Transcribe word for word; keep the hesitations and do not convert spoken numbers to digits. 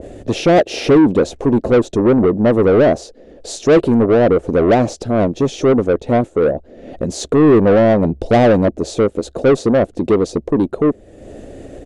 The shot shaved us pretty close to windward nevertheless, striking the water for the last time just short of our taffrail, and scurrying along and plowing up the surface close enough to give us a pretty cool